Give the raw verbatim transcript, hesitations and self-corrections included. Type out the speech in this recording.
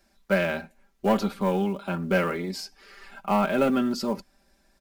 bear, waterfowl and berries are elements of